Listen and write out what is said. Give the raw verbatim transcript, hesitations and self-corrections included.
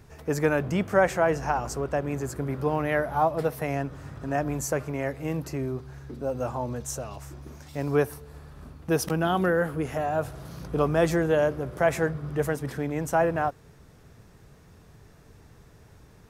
is going to depressurize the house. So what that means, it's going to be blowing air out of the fan, and that means sucking air into the, the home itself. And with this manometer we have, it'll measure the, the pressure difference between inside and out.